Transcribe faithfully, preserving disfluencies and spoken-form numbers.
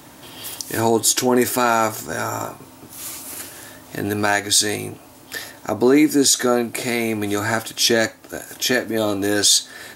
It holds twenty-five uh, in the magazine. I believe this gun came, and you'll have to check check me on this.